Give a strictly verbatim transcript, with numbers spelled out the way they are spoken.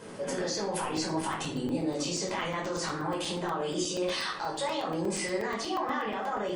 这个生活法律生活法庭里面呢，其实大家都常常会听到了一些呃专有名词。那今天我们要聊到的